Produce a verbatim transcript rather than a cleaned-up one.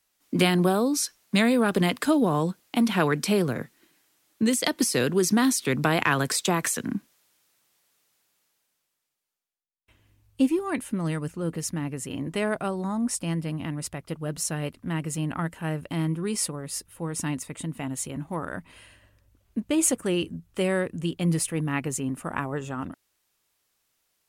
Dan Wells, Mary Robinette Kowal, and Howard Taylor. This episode was mastered by Alex Jackson. If you aren't familiar with Locus Magazine, they're a long-standing and respected website, magazine archive, and resource for science fiction, fantasy, and horror. Basically, they're the industry magazine for our genre.